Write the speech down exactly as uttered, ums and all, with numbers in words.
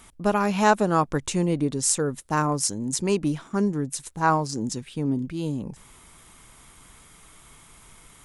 But I have an opportunity to serve thousands, maybe hundreds of thousands of human beings.